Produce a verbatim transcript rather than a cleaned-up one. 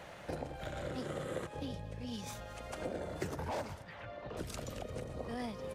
Hey, hey, breathe. Good.